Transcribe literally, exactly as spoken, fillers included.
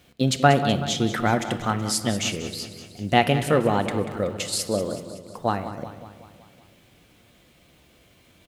Inch by inch he crouched upon his snowshoes and beckoned for Rod to approach slowly, quietly.